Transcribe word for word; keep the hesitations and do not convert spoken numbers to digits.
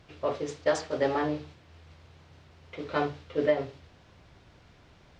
office just for the money to come to them.